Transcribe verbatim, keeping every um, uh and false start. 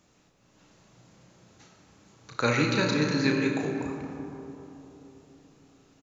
Покажите ответы землекопа.